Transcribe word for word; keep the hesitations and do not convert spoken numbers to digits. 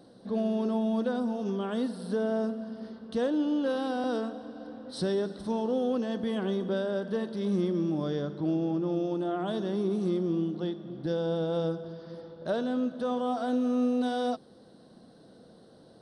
كونوا لهم عزا كلا سيكفرون بعبادتهم ويكونون عليهم ضدا. ألم تر أنا